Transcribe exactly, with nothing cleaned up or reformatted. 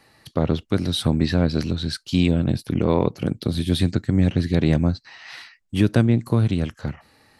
disparos, pues los zombies a veces los esquivan, esto y lo otro. Entonces yo siento que me arriesgaría más. Yo también cogería el carro.